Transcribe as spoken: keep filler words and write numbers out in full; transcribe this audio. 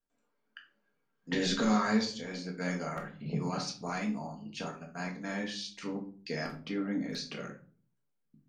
Disguised as the beggar he was spying on, Charlemagne struck camp during Easter.